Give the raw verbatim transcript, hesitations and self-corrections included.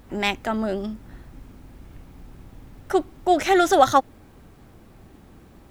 แม็กกับมึงคือกูแค่รู้สึกว่าเขา